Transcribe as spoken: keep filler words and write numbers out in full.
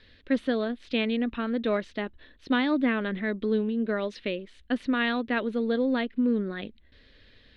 Priscilla, standing upon the doorstep, smiled down on her blooming girl's face, a smile that was a little like moonlight.